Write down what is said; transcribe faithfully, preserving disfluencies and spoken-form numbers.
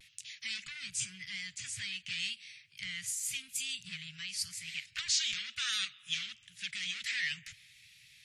係公元前誒七世紀誒先知耶利米所寫嘅。當時猶大猶這個猶太人